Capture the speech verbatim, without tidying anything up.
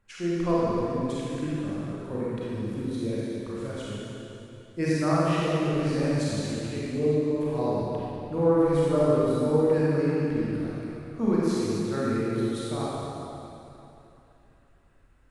Tree public in Mister Pecan, according to the enthusiastic professor, is not ashamed of his ancestor, King William of Holland, nor of his relatives, Lord and Lady Peacock, who, it seems, are natives of Scotland.